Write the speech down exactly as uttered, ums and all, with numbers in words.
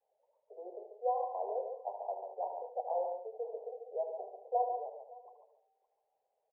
Legen wir alles auf eine klassische Ausbildung mit dem Schwerpunkt Klavier.